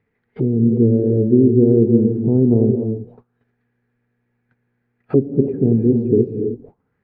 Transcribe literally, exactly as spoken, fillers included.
And uh, these are the final output transistors